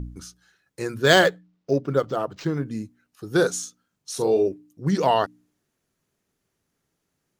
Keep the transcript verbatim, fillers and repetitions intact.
And that opened up the opportunity for this. So we are